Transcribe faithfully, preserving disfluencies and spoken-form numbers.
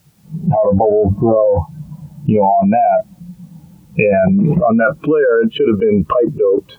how the bubbles grow, you know, on that. And on that flare, it should have been pipe doped.